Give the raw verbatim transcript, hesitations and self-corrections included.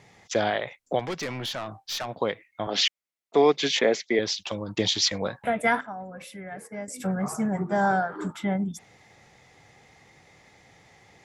在广播节目上相会，然后多支持 S B S 中文电视新闻。大家好，我是 S B S 中文新闻的主持人李。